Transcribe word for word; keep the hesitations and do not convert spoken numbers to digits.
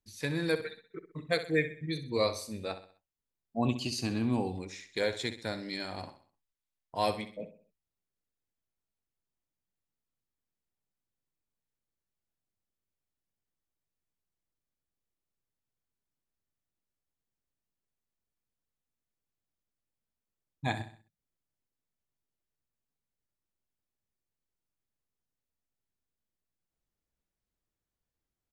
Seninle benim ortak zevkimiz bu aslında. on iki sene mi olmuş? Gerçekten mi ya? Abi